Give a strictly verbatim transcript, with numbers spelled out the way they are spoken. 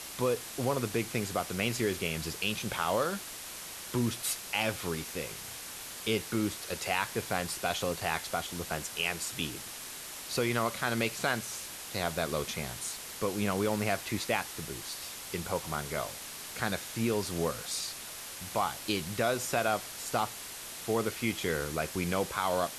But one of the big things about the main series games is Ancient Power boosts everything. It boosts attack, defense, special attack, special defense, and speed. So, you know, it kind of makes sense to have that low chance. But, you know, we only have two stats to boost in Pokemon Go. Kind of feels worse. But it does set up stuff for the future. Like, we know Power Up